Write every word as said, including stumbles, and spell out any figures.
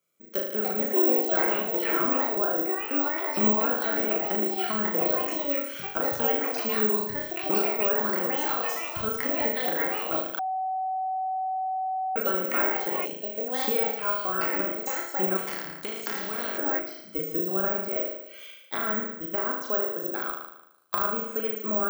The, the reason we started this account was more of an accountability, a place to record my results, post a picture, like twenty-five today, here's how far I went, you know, this is where I went, this is what I did, and that's what it was about. Obviously it's more